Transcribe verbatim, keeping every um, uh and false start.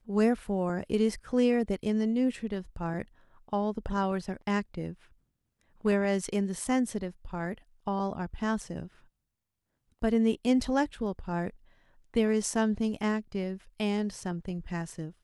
Wherefore it is clear that in the nutritive part all the powers are active, whereas in the sensitive part all are passive. But in the intellectual part there is something active and something passive.